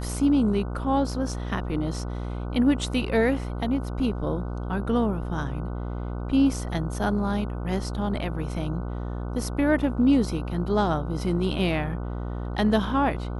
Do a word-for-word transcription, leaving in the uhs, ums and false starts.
seemingly causeless happiness in which the earth and its people are glorified. Peace and sunlight rest on everything. The spirit of music and love is in the air, and the heart